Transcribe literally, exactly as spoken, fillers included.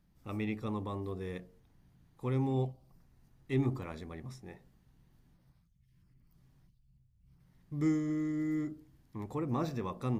アメリカのバンドで、これも エム から始まりますね。ブー。うんこれマジでわかん